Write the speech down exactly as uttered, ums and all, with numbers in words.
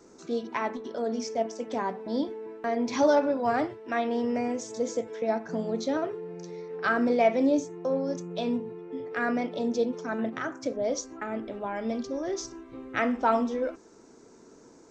speak at the Early Steps Academy. And hello everyone, my name is Lisipriya Kungujam. I'm eleven years old and I'm an Indian climate activist and environmentalist and founder